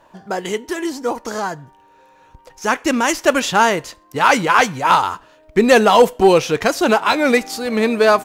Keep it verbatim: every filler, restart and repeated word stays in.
Mein Hintern ist noch dran. Sag dem Meister Bescheid. Ja, ja, ja. Ich bin der Laufbursche. Kannst du eine Angel nicht zu ihm hinwerfen?